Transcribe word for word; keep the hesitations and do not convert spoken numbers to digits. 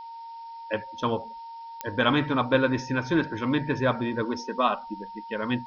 è, diciamo, è veramente una bella destinazione, specialmente se abiti da queste parti, perché chiaramente